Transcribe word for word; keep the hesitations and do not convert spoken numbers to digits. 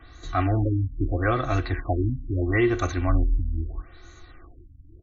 amb un valor superior al que estableix la Llei de Patrimoni Artístic.